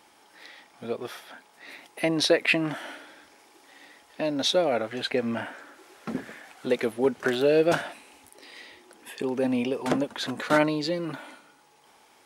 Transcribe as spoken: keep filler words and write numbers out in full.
We've got the end section and the side. I've just given them a lick of wood preserver, filled any little nooks and crannies in.